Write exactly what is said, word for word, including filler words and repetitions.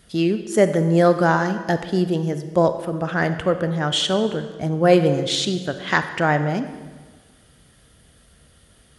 "Hugh," said the Nilgai, upheaving his bulk from behind Torpenhow's shoulder and waving a sheaf of half-dry mane.